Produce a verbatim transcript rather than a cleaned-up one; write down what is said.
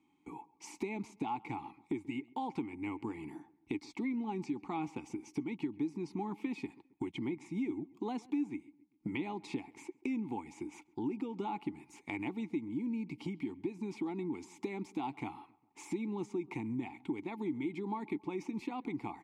Stamps dot com is the ultimate no-brainer. It streamlines your processes to make your business more efficient, which makes you less busy. Mail checks, invoices, legal documents, and everything you need to keep your business running with Stamps dot com. Seamlessly connect with every major marketplace and shopping cart